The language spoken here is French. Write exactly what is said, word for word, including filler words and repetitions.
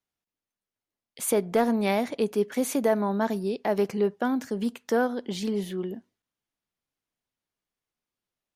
Cette dernière était précédemment mariée avec le peintre Victor Gilsoul.